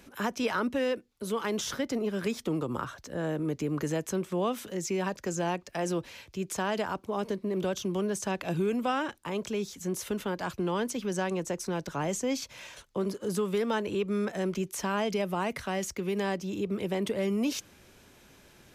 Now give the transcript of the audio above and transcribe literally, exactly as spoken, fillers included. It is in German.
hat die Ampel so einen Schritt in ihre Richtung gemacht äh, mit dem Gesetzentwurf. Sie hat gesagt, also die Zahl der Abgeordneten im Deutschen Bundestag erhöhen wir. Eigentlich sind es fünfhundertachtundneunzig, wir sagen jetzt sechshundertdreißig. Und so will man eben ähm, die Zahl der Wahlkreisgewinner, die eben eventuell nicht